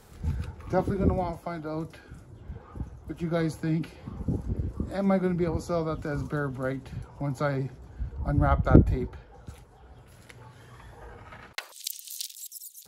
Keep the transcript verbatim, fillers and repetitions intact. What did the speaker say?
Definitely going to want to find out what you guys think. Am I going to be able to sell that as Bear Bright once I unwrap that tape?